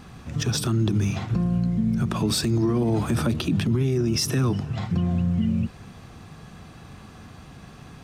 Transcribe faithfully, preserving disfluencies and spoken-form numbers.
Just under me, a pulsing roar if I keep really still.